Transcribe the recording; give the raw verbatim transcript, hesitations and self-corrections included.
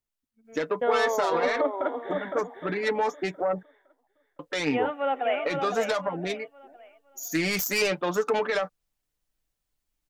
Ya tú no. puedes saber cuántos primos y cuántos tengo. Yo no puedo creer. Entonces la familia, sí, sí, entonces como que la